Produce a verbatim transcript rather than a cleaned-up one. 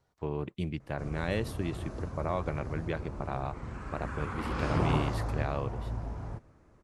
por invitarme a esto y estoy preparado a ganarme el viaje para, para poder visitar a mis creadores.